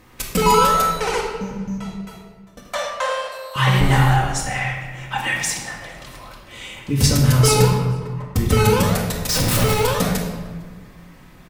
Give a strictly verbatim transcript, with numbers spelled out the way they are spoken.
I didn't know I was there. I've never seen that there before. We've somehow sort of